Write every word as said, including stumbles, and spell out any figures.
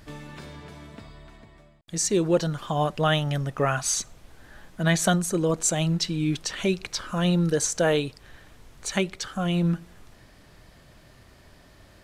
I see a wooden heart lying in the grass, and I sense the Lord saying to you, take time this day, take time